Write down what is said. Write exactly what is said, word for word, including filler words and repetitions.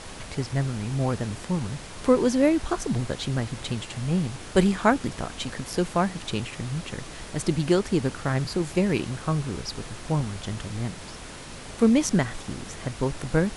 his memory more than the former, for it was very possible that she might have changed her name, but he hardly thought she could so far have changed her nature as to be guilty of a crime so very incongruous with her former gentle manners. For Miss Matthews had both the birth